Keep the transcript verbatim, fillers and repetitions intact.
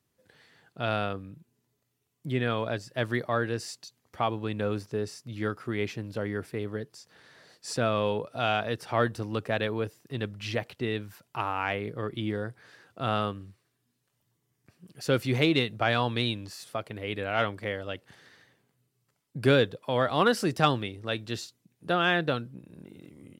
um, you know, as every artist probably knows this, your creations are your favorites. So uh, it's hard to look at it with an objective eye or ear. Um, so if you hate it, by all means, fucking hate it. I don't care. Like, good. Or honestly tell me. Like, just don't, I don't,